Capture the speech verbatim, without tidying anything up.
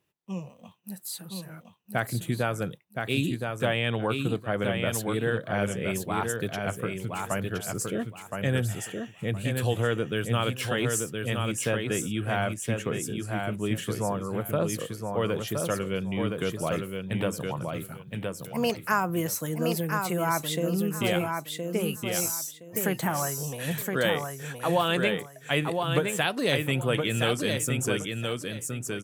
Mm, that's so sad. Back in two thousand eight, Diane worked with a private investigator as a last-ditch effort to find her sister. And he told her that there's not a trace, and he said that you have two choices. You can believe she's no longer with us, or that she started a new good life and doesn't want to be found. I mean, obviously, those are the two options. Yeah. Thanks for telling me. For telling me. Well, I think, but sadly, I think, like in those instances, in those instances.